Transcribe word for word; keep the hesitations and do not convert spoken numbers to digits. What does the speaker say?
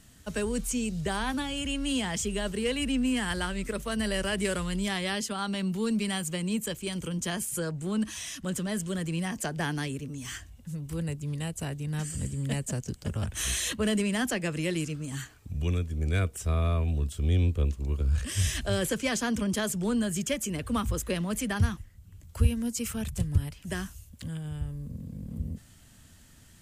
Peuții Dana Irimia și Gabriel Irimia la microfoanele Radio România Iași. Oameni buni, bine ați venit, să fie într-un ceas bun. Mulțumesc, bună dimineața, Dana Irimia. Bună dimineața, Adina, bună dimineața tuturor. Bună dimineața, Gabriel Irimia. Bună dimineața, mulțumim pentru... Să fie așa într-un ceas bun, ziceți-ne, cum a fost, cu emoții, Dana? Cu emoții foarte mari. Da. Uh...